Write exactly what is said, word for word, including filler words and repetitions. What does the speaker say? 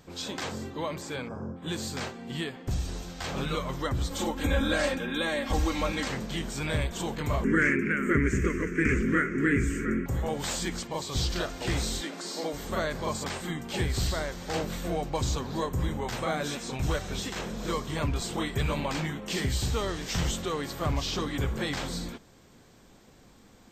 Cheeks, what I'm saying, listen, yeah. A lot of rappers talking a line, a line. How with my nigga gigs and I ain't talking about right now. Fam is stuck up in his rap race. oh six bus a strap case, oh five bus a food case, oh four bus a robbery with violence and weapons. Doggy, I'm just waiting on my new case. Stories, true stories, fam, I'll show you the papers.